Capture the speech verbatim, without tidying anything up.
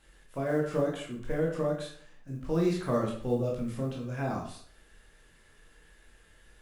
Fire trucks, repair trucks, and police cars pulled up in front of the house.